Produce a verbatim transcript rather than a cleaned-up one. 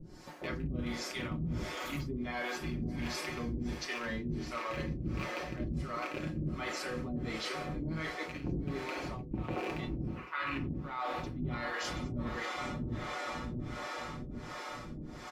everybody's, you know, using that as the excuse to go to the Tinray or some other restaurant that might serve libation. And then I think it's really what it's all about. And I'm proud to be Irish and celebrate.